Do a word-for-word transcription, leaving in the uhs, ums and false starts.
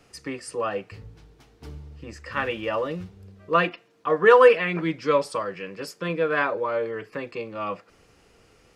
speaks like he's kind of yelling. Like a really angry drill sergeant. Just think of that while you're thinking of